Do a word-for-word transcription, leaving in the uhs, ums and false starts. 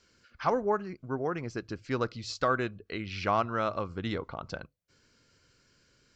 How rewarding, rewarding is it to feel like you started a genre of video content?